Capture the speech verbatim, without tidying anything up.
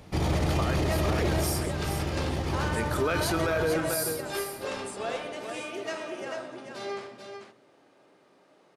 And collection letters.